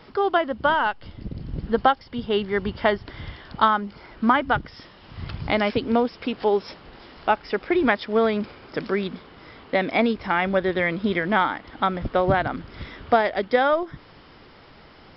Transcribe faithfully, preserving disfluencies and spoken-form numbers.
go by the buck, the buck's behavior, because um, my bucks, and I think most people's bucks, are pretty much willing to breed them anytime, whether they're in heat or not, um, if they'll let them. But a doe